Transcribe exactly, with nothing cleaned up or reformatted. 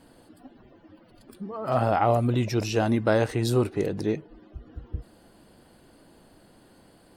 عواملی جورجانی بایەخی زۆر پێ ئەدرێ